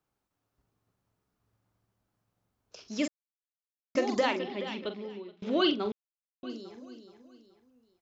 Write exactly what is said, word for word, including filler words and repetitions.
Если никогда не ходи под луной, вой на луне.